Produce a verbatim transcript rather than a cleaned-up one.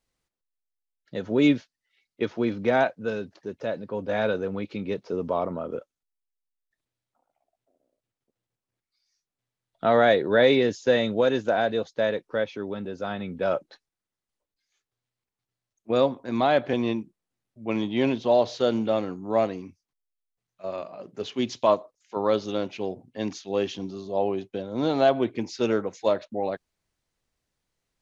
If we've if we've got the the technical data, then we can get to the bottom of it. All right, Ray is saying, what is the ideal static pressure when designing duct? Well, in my opinion, when the unit's all said and done and running, uh, the sweet spot for residential installations has always been, and then I would consider the flex more like